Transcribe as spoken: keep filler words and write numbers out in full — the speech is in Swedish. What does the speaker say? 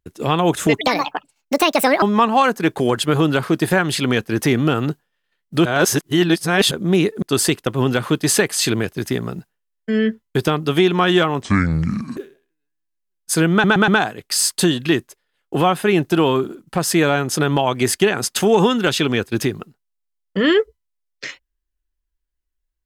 Han har åkt fort. Då tänker jag så, om man har ett rekord som är hundrasjuttiofem kilometer i timmen, då är det med att sikta på hundrasjuttiosex kilometer i timmen. Mm. Utan då vill man göra någonting så det märks tydligt. Och varför inte då passera en sån här magisk gräns? tvåhundra kilometer i timmen. Mm.